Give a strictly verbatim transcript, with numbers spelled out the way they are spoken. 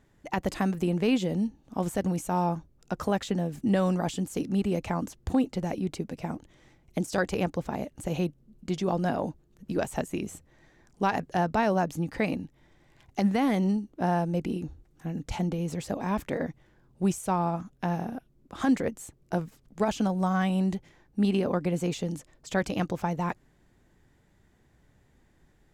At the time of the invasion, all of a sudden we saw a collection of known Russian state media accounts point to that YouTube account and start to amplify it and say, hey, did you all know that the U S has these lab, uh, biolabs in Ukraine? And then uh, maybe, I don't know, ten days or so after, we saw uh, hundreds of Russian-aligned media organizations start to amplify that.